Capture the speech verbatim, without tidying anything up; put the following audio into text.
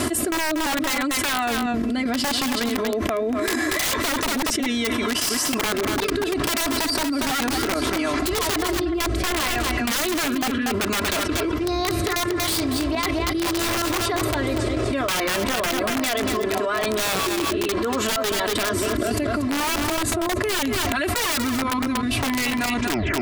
Jestem wymagająca najważniejszych źródeł upału. Autobusili jakiegoś smrodu. Niektórzy kierowcy są może ostrożni. Niektórzy nie otwierają. No i bardzo żeby matrac był. Nie jestem przy drzwiach i nie mogę się otworzyć. Działają, działają. W miarę punktualnie i dużo i na czas. Te koguły są okej, ale fajnie by było, gdybyśmy mieli na